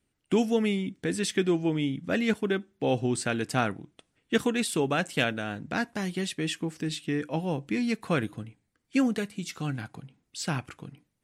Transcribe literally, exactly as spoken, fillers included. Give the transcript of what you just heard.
دومی پزشک دومی ولی یه خورده باحوصله تر بود. یه خورده صحبت کردن، بعد برگشت بهش گفتش که آقا بیا یه کاری کنیم. یه مدت هیچ کار نکنیم. صبر کنیم.